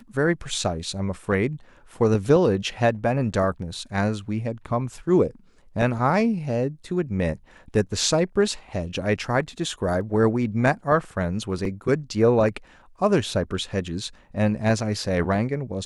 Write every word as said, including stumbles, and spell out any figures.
very precise, I'm afraid, for the village had been in darkness as we had come through it, and I had to admit that the cypress hedge I tried to describe where we'd met our friends was a good deal like other cypress hedges, and as I say, Rangan was